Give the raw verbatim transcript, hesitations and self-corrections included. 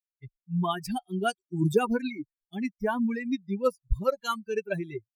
माझ्या अंगात ऊर्जा भरली आणि त्यामुळे मी दिवसभर काम करत राहिले.